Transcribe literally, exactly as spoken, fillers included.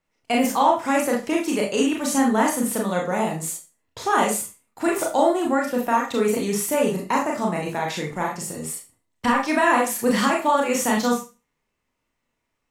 And it's all priced at fifty to eighty percent less than similar brands. Plus, Quince only works with factories that use safe and ethical manufacturing practices. Pack your bags with high-quality essentials